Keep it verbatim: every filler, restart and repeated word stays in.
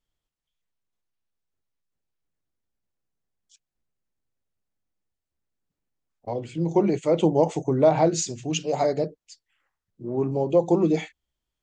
هو الفيلم كله افيهات ومواقفه كلها هلس، ما فيهوش اي حاجه جد، والموضوع كله ضحك.